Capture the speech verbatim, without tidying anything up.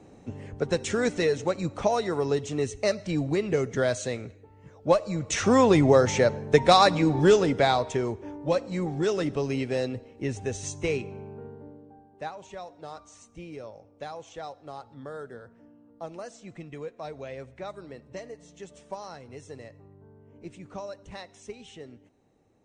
But the truth is, what you call your religion is empty window dressing. What you truly worship, the God you really bow to, what you really believe in, is the state. Thou shalt not steal. Thou shalt not murder. Unless you can do it by way of government. Then it's just fine, isn't it? If you call it taxation,